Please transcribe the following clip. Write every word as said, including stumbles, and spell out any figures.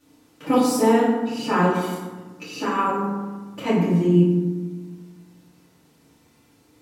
Proser, llaeth, llaw, cegddi.